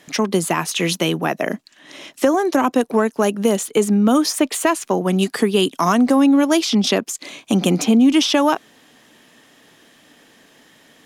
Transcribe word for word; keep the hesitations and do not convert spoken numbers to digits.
natural disasters they weather. Philanthropic work like this is most successful when you create ongoing relationships and continue to show up